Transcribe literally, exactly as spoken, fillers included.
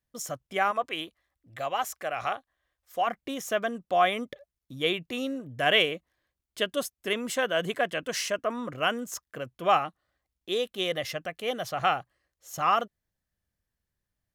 सत्यामपि गवास्करः फोर्टिसेवेन् point eighteen दरे चतुस्त्रिंशदधिकचतुश्शतं runs कृत्वा एकेन शतकेन सह सार्धैक